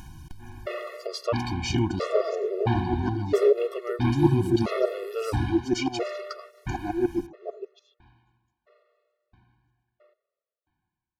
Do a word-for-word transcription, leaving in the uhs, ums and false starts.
Ostatkiem sił